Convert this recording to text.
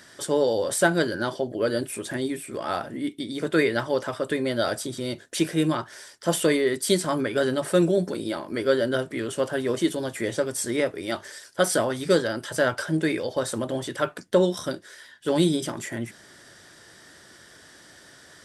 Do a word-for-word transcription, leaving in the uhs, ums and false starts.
说三个人然后五个人组成一组啊，一一个队，然后他和对面的进行 P K 嘛，他所以经常每个人的分工不一样，每个人的比如说他游戏中的角色和职业不一样，他只要一个人他在坑队友或什么东西，他都很容易影响全局。